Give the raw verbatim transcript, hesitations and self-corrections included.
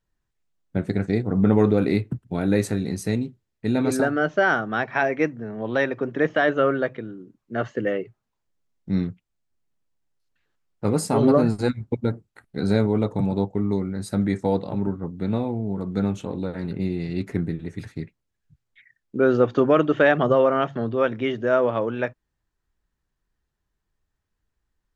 فالفكره في ايه؟ وربنا برضو قال ايه؟ وقال ليس للانسان الا ما الا سعى. ما سعى، معاك حق جدا والله، اللي كنت لسه عايز اقول لك ال... نفس الايه. امم فبس عامه والله. زي ما بقول لك زي ما بقول لك هو الموضوع كله الانسان بيفوض امره لربنا، وربنا ان شاء الله يعني ايه يكرم باللي فيه الخير. بالظبط، وبرضه فاهم، هدور انا في موضوع الجيش ده وهقول لك